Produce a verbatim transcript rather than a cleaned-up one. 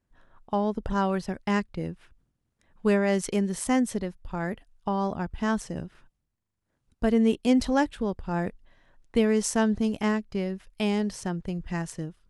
all the powers are active, whereas in the sensitive part, all are passive. But in the intellectual part, there is something active and something passive.